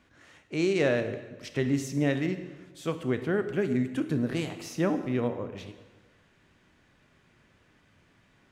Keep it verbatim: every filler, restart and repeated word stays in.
Et euh, je te l'ai signalé sur Twitter, puis là, il y a eu toute une réaction, puis on, j'ai...